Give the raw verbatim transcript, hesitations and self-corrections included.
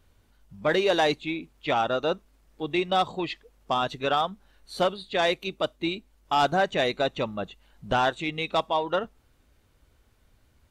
बड़ी इलायची चार अदद, पुदीना खुश्क पांच ग्राम, सब्ज चाय की पत्ती आधा चाय का चम्मच, दालचीनी का पाउडर